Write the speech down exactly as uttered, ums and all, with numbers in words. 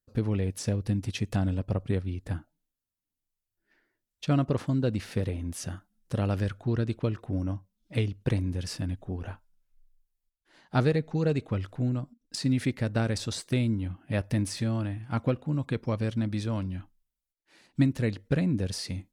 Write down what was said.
consapevolezza e autenticità nella propria vita. C'è una profonda differenza tra l'aver cura di qualcuno e il prendersene cura. Avere cura di qualcuno significa dare sostegno e attenzione a qualcuno che può averne bisogno, mentre il prendersi